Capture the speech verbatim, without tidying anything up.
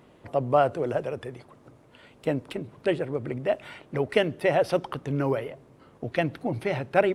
طبات والهدرة هذه كلها كانت كانت تجربة بالكدا لو كانت فيها صدقة النوايا وكانت تكون فيها تربية